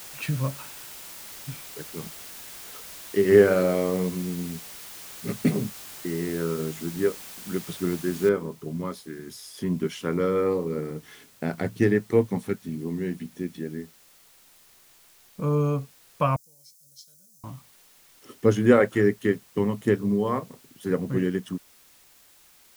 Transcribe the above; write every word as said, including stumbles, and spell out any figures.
Tu vois? D'accord. Et hem et heu, je veux dire, le parce que le désert, pour moi, c'est signe de chaleur, heu, à à quelle époque, en fait, il vaut mieux éviter d'y aller? Heu, par rapport à ch à la chaleur? Enfin, je veux dire, à quel quel pendant quel mois? C'est-à-dire, on peut y Oui. aller tout